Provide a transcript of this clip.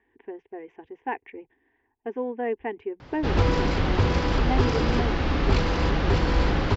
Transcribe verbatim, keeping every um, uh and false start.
at first very satisfactory, as although plenty of bones, many were